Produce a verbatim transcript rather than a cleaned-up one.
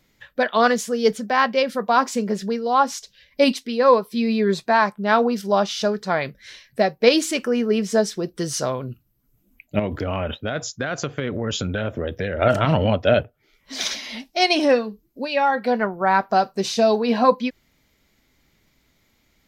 But honestly, it's a bad day for boxing because we lost H B O a few years back. Now we've lost Showtime. That basically leaves us with DAZN. Oh, God. That's that's a fate worse than death right there. I, I don't want that. Anywho, we are going to wrap up the show. We hope you